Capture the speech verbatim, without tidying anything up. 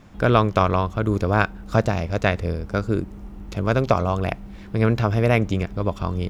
ก็ลองต่อรองเขาดูแต่ว่าเข้าใจเข้าใจเธอก็คือฉันว่าต้องต่อรองแหละไม่งั้นมันทำให้ไม่ได้จริงอ่ะก็บอกเขางี้